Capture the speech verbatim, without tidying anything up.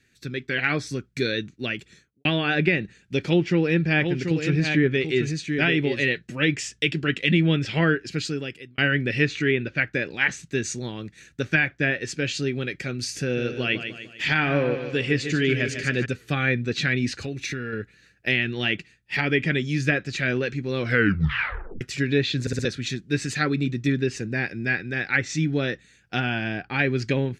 to make their house look good. Like, well, again, the cultural impact cultural and the cultural impact, history of it is valuable, and it breaks. It can break anyone's heart, especially like admiring the history and the fact that it lasted this long. The fact that, especially when it comes to like, like how the history has kind of defined the Chinese culture, and like how they kind of use that to try to let people know, hey, traditions. This we should. This is how we need to do this and that and that and that. I see what uh, I was going